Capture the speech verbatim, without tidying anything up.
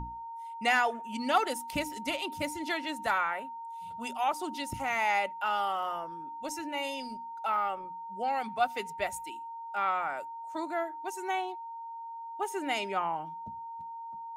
Now, you notice, Kiss didn't Kissinger just die? We also just had, um, what's his name? Um, Warren Buffett's bestie, uh, Kruger. What's his name? What's his name, y'all?